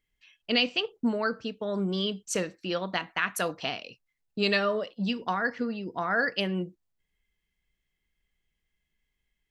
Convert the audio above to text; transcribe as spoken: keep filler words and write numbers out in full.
And I think more people need to feel that that's okay. You know, you are who you are, and